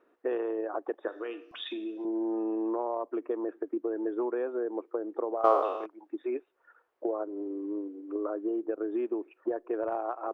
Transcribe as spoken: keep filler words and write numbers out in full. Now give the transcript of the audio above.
eh, aquest servei. Si no apliquem aquest tipus de mesures, ens eh, podem trobar el vint-i-sis, quan la llei de residus ja quedarà